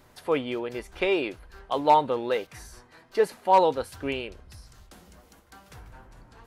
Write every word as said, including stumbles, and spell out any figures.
for you in his cave along the lakes. Just follow the screams.